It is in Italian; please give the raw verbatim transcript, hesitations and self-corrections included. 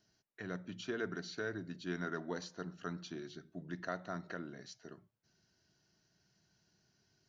È la più celebre serie di genere western francese pubblicata anche all'estero.